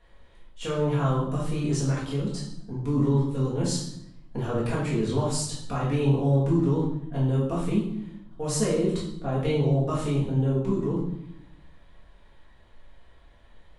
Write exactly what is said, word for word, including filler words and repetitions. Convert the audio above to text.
showing how Buffy is immaculate and Boodle villainous, and how the country is lost by being all Boodle and no Buffy, or saved by being all Buffy and no Boodle.